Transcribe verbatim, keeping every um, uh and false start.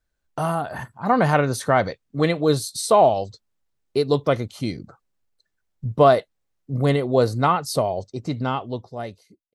Uh, I don't know how to describe it. When it was solved, it looked like a cube. But when it was not solved, it did not look like